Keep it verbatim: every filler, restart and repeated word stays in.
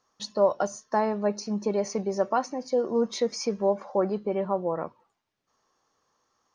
что отстаивать интересы безопасности лучше всего в ходе переговоров.